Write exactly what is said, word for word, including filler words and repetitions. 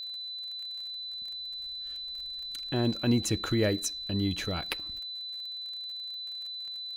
And I need to create a new track.